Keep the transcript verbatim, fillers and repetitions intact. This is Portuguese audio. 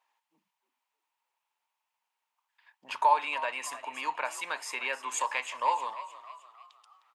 De qual linha? Da linha cinco mil pra cima, que seria do soquete novo?